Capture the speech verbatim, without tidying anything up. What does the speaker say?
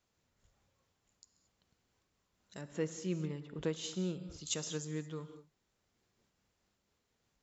отсоси блядь уточни сейчас разведу